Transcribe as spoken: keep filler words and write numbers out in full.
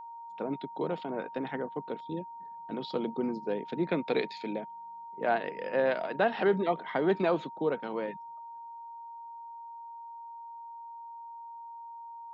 استلمت الكورة، فأنا تاني حاجة بافكّر فيها هنوصل للجون إزاي، فدي كانت طريقتي في اللعب. يعني آآ ده اللي حاببني أك حببتني أوي في الكورة كهواية.